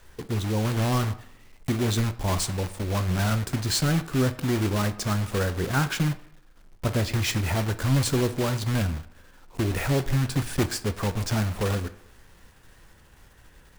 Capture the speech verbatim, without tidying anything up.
was going on, it was impossible for one man to decide correctly the right time for every action, but that he should have a council of wise men who would help him to fix the proper time for every